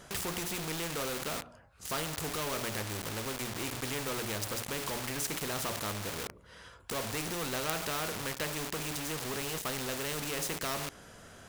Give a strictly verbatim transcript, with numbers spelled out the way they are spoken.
तैंतालीस million dollar का fine ठोका हुआ मेटा के ऊपर, लगभग एक बिलियन डॉलर के आसपास में कॉम्पिटिटर्स के खिलाफ आप काम कर रहे हो। तो आप देख रहे हो लगातार मेटा के ऊपर ये चीज़ें हो रही हैं, फाइन लग रहे हैं और ये ऐसे काम